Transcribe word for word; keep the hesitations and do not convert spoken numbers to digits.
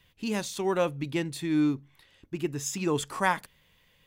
he has sort of begin to begin to see those cracks